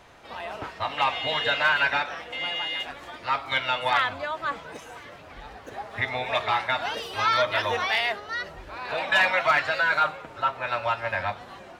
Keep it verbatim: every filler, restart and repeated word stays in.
สำหรับผู้ชนะนะครับรับเงินรางวัลที่มุมระฆังครับมุมรถนรกมุมแดงเป็นฝ่ายชนะครับรับเงินรางวัลไปไหนครับ